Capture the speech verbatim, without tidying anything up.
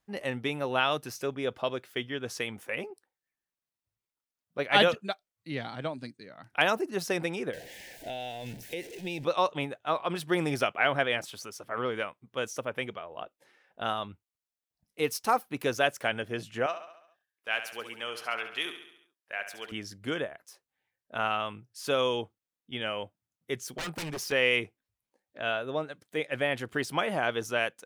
and being allowed to still be a public figure the same thing? Like I don't. I, no, yeah, I don't think they are. I don't think they're the same thing either. Um, it, I mean, but I mean, I'm just bringing things up. I don't have answers to this stuff. I really don't. But it's stuff I think about a lot. Um, it's tough because that's kind of his job. That's what he knows how to do. That's what he's good at. Um, so you know, it's one thing to say. Uh, the one thing advantage a priest might have is that